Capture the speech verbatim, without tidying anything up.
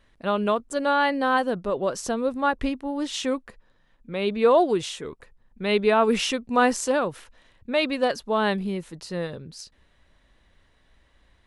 And I'm not denying neither, but what some of my people was shook, maybe all was shook. Maybe I was shook myself. Maybe that's why I'm here for terms.